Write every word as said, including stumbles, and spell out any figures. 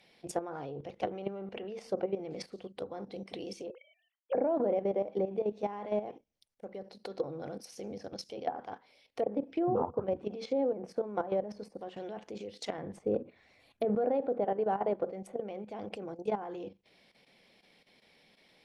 Pensa mai, perché al minimo imprevisto poi viene messo tutto quanto in crisi. Però vorrei avere le idee chiare proprio a tutto tondo, non so se mi sono spiegata. Per di più, No, come ti dicevo, insomma, io adesso sto facendo arti circensi e vorrei poter arrivare potenzialmente anche ai mondiali.